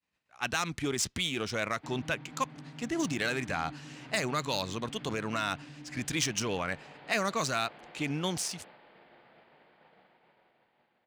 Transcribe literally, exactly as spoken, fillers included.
ad ampio respiro, cioè raccontare, che, che devo dire la verità, è una cosa, soprattutto per una scrittrice giovane, è una cosa che non si